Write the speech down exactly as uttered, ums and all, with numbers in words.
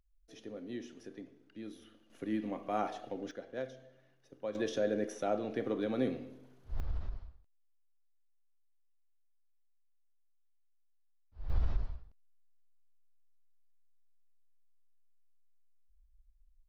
Sistema misto, você tem piso frio numa parte com alguns carpetes, você pode deixar ele anexado, não tem problema nenhum.